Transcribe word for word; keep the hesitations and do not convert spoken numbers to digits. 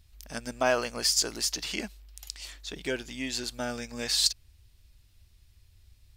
and the mailing lists are listed here. So you go to the users mailing list,